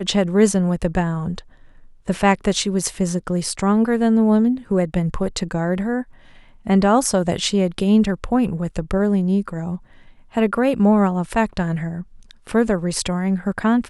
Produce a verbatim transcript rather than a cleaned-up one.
which had risen with a bound. The fact that she was physically stronger than the woman who had been put to guard her, and also that she had gained her point with the burly Negro, had a great moral effect on her, further restoring her confidence.